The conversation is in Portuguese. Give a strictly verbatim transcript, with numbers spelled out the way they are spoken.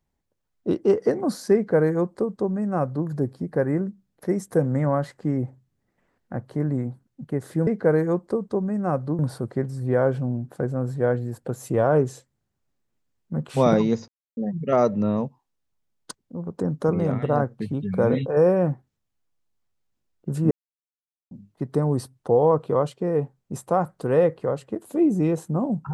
E- e- Eu não sei, cara, eu tô, tô meio na dúvida aqui, cara. Ele fez também, eu acho que aquele, aquele filme. Ei, cara, eu tô, tô meio na dúvida, só que eles viajam, fazem umas viagens espaciais. Como é que chama? Uai, esse não é lembrado, não. Eu vou tentar lembrar Viagens aqui, cara. especiais. É, que tem o Spock, eu acho que é Star Trek, eu acho que ele fez esse, não?